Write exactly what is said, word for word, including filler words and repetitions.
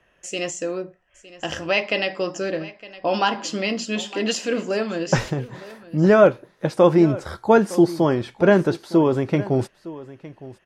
Sim, na saúde. A Rebeca na cultura. Ou Marcos Mendes nos pequenos problemas. Melhor, esta ouvinte recolhe soluções perante as pessoas em quem confia.